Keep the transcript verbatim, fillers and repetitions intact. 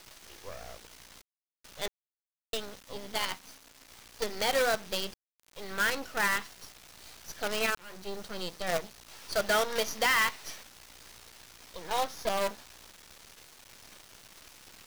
the world. And the thing is that the Nether update in Minecraft is coming out on June twenty-third. So don't miss that. And also,